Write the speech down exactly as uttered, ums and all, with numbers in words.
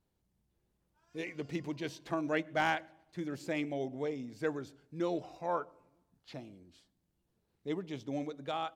They, the people just turned right back to their same old ways. There was no heart change. They were just doing what the God,